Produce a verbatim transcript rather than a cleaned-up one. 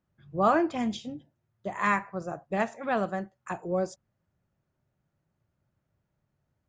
Well-intentioned, the act was at best irrelevant, at worst